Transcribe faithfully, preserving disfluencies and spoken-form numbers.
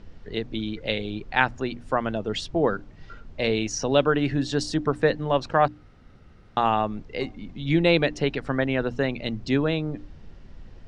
it be a athlete from another sport, a celebrity who's just super fit and loves cross, um, it, you name it, take it from any other thing, and doing